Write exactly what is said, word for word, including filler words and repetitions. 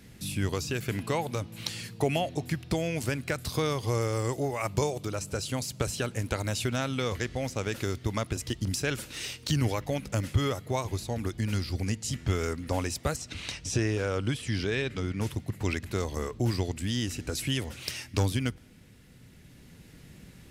Sur C F M Corde, comment occupe-t-on vingt-quatre heures euh, à bord de la Station Spatiale Internationale? Réponse avec euh, Thomas Pesquet himself, qui nous raconte un peu à quoi ressemble une journée type euh, dans l'espace. C'est euh, le sujet de notre coup de projecteur euh, aujourd'hui, et c'est à suivre dans une